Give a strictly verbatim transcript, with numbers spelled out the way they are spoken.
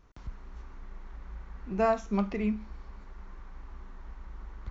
да смотри